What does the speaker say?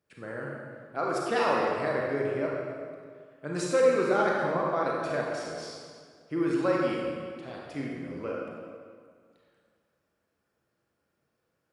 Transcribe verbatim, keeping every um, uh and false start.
man. That was Callie, had a good hip. And the study was out of Columbia, Texas. He was leggy, tattooed in the lip.